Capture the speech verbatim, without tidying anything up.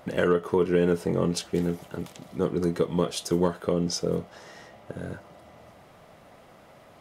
error code or anything on screen. I've, I've not really got much to work on, so uh,